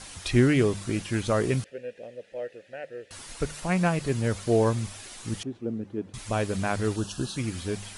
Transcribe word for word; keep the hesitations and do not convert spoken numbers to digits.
Material creatures are infinite on the part of matter, but finite in their form, which is limited by the matter which receives it.